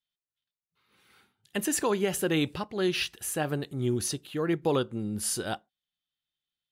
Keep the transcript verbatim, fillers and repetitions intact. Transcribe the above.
And Cisco yesterday published seven new security bulletins uh,